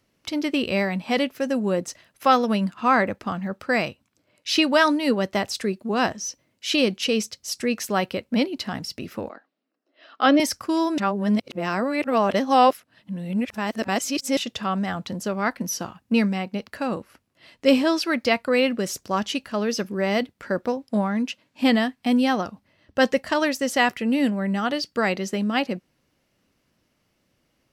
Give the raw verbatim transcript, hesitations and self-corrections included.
into the air and headed for the woods, following hard upon her prey. She well knew what that streak was. She had chased streaks like it many times before. On this cool when the Wichita Mountains of Arkansas, near Magnet Cove. The hills were decorated with splotchy colors of red, purple, orange, henna, and yellow, but the colors this afternoon were not as bright as they might have been.